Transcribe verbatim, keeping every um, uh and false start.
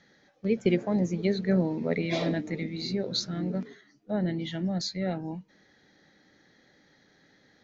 Muri telefoni zigezweho bareba na televiziyo usanga bananije amaso yabo